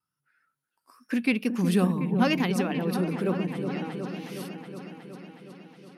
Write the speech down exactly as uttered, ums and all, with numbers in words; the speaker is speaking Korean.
그 그렇게 이렇게 부정하게 다니지 말라고 저도 그러거든요.